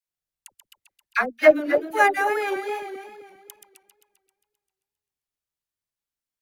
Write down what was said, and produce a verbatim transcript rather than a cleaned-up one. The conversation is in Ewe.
Ake bubu aɖewoe nye